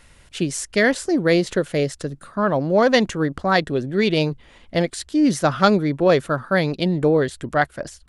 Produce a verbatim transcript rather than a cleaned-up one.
She scarcely raised her face to the colonel more than to reply to his greeting and excuse the hungry boy for hurrying indoors to breakfast.